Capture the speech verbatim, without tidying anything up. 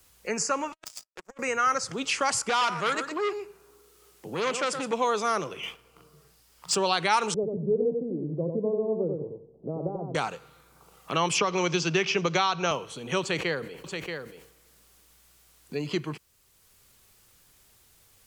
And some of us, if we're being honest, we trust God vertically, but we don't trust people horizontally. So we're like, God, I'm just going to give it to you. Don't keep on going vertical. No, God got it. I know I'm struggling with this addiction, but God knows, and he'll take care of me. He'll take care of me. Then you keep